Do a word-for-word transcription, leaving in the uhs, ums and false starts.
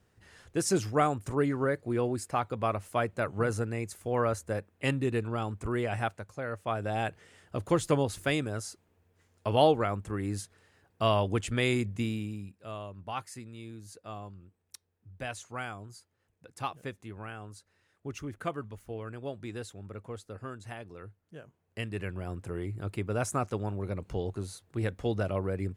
This is round three, Rick. We always talk about a fight that resonates for us that ended in round three. I have to clarify that. Of course, the most famous of all round threes, uh, which made the um, Boxing News um, best rounds, the top yeah. fifty rounds, which we've covered before, and it won't be this one, but of course the Hearns-Hagler yeah. ended in round three. Okay, but that's not the one we're going to pull because we had pulled that already.